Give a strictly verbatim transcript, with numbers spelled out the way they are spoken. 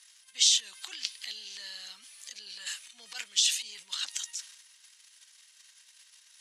باش كل المبرمج في المخطط